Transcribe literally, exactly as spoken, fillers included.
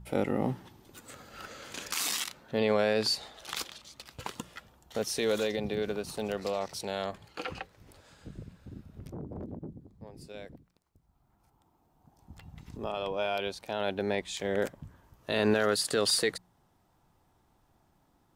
federal. Anyways, let's see what they can do to the cinder blocks now. One sec. By the way, I just counted to make sure, and there was still six.